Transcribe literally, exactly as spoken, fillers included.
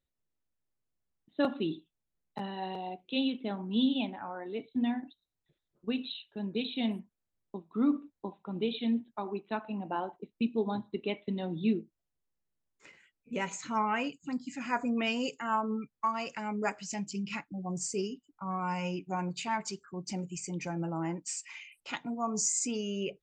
Sophie, uh, can you tell me and our listeners which condition or group of conditions are we talking about if people want to get to know you? Yes, hi, thank you for having me. Um, I am representing C A C N A one C. I run a charity called Timothy Syndrome Alliance. C A C N A one C